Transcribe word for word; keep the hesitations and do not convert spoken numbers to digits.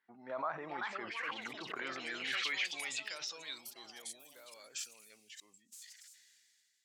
Me amarrei me muito, amarrei, foi muito, muito preso mesmo. E foi tipo uma indicação mesmo, que eu vi em algum lugar, eu acho, não lembro onde que eu vi.